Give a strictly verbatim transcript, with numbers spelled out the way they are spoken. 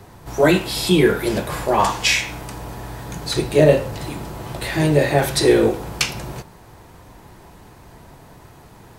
right here in the crotch. So to get it, you kind of have to